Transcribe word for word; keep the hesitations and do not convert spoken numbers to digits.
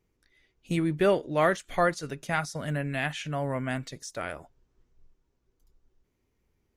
He rebuilt large parts of the castle in a national romantic style.